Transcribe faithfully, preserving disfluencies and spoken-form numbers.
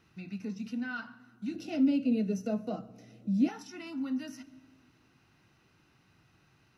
Because you cannot, you can't make any of this stuff up. Yesterday when this